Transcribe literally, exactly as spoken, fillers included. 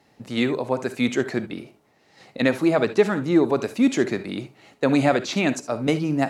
view of what the future could be. And if we have a different view of what the future could be, then we have a chance of making that